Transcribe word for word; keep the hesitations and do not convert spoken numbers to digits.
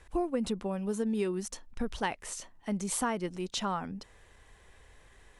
Poor Winterbourne was amused, perplexed, and decidedly charmed.